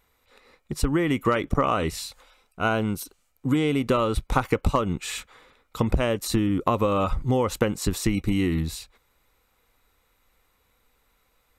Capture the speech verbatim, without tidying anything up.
It's a really great price and really does pack a punch compared to other more expensive C P Us.